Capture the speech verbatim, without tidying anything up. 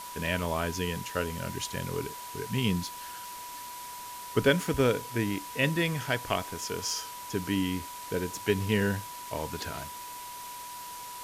and analyzing it and trying to understand what it, what it means. But then for the, the ending hypothesis to be that it's been here all the time.